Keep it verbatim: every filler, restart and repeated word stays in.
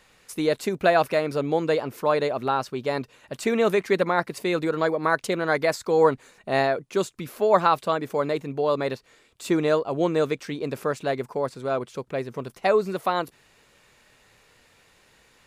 The uh, two playoff games on Monday and Friday of last weekend. A two nil victory at the Markets Field the other night with Mark Timlin, our guest, scoring uh, just before half-time, before Nathan Boyle made it two nil. A one nil victory in the first leg, of course, as well, which took place in front of thousands of fans.